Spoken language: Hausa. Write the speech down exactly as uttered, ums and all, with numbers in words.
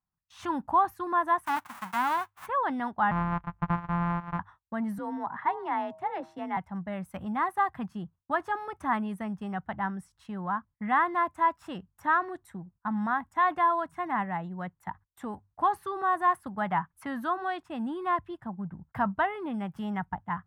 Shin ko su ma za su mutu su dawo? Sai wannan ƙwarin wani zomo a hanya ya tare shi yana tambayarsa ina za ka je? Wajen mutane zan je na faɗa musu cewa rana ta ce ta mutu amma ta dawo tana rayuwarta. To, ko su ma za su gwada? Sai zomo ya ce ni na fi ka gudu, ka bar ni na je na faɗa.